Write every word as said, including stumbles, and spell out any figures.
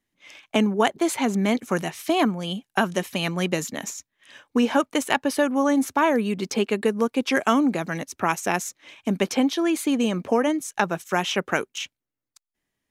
and what this has meant for the family of the family business. We hope this episode will inspire you to take a good look at your own governance process and potentially see the importance of a fresh approach.